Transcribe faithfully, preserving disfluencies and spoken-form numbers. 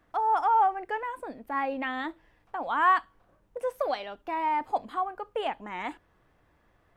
เออเออมันก็น่าสนใจนะแต่ว่ามันจะสวยเหรอแกผมเผ้ามันก็เปียกไหม